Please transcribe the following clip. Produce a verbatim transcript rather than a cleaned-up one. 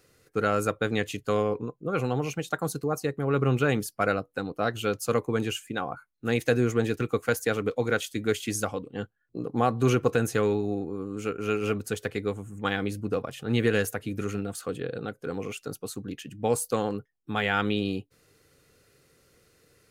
która zapewnia ci to, no, no wiesz, no możesz mieć taką sytuację, jak miał LeBron James parę lat temu, tak, że co roku będziesz w finałach. No i wtedy już będzie tylko kwestia, żeby ograć tych gości z zachodu, nie? No, ma duży potencjał, że, że, żeby coś takiego w Miami zbudować. No niewiele jest takich drużyn na wschodzie, na które możesz w ten sposób liczyć. Boston, Miami,